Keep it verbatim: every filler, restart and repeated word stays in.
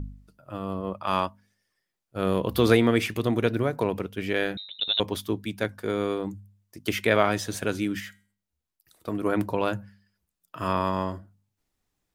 a o to zajímavější potom bude druhé kolo, protože to postoupí, tak ty těžké váhy se srazí už v tom druhém kole a